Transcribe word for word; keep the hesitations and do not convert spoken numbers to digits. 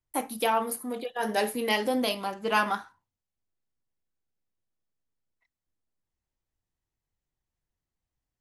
Aquí ya vamos como llegando al final donde hay más drama.